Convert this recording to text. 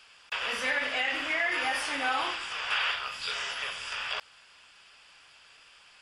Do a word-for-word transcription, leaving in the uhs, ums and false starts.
Is there an Ed here? Yes or no?